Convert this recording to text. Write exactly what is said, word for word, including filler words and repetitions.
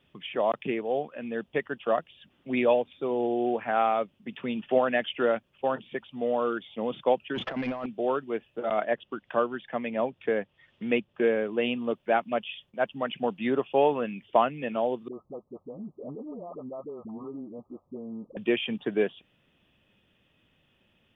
of Shaw Cable and their picker trucks. We also have between four and extra, four and six more snow sculptures coming on board with uh, expert carvers coming out to make the lane look that much, that's much more beautiful and fun and all of those types of things. And then we have another really interesting addition to this